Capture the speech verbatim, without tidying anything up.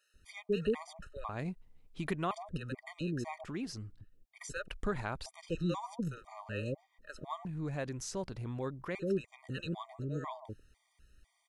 The big why he could not give any exact reason, except perhaps that he loved the valet as one who had insulted him more gravely than anyone in the world.